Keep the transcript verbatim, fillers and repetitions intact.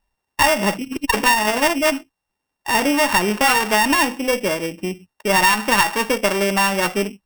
अरे भतीजी ऐसा है जब, अरे वो हल्का होता है ना इसलिए कह रही थी कि आराम से हाथों से कर लेना या फिर